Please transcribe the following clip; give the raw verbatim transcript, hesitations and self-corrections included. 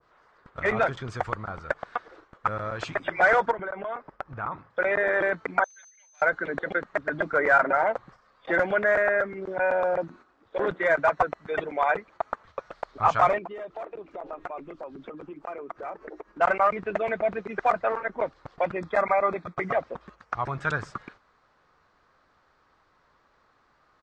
Exact. Atunci când se formează. Uh, și... și mai e o problemă, da. Spre mai primăvară, când începe să se ducă iarna și rămâne uh, soluția aia dată de drumari. Așa. Aparent e foarte uscat asfaltul, sau cel puțin pare uscat, dar în anumite zone poate fi foarte alunecos, poate chiar mai rău decât pe gheață. Am înțeles.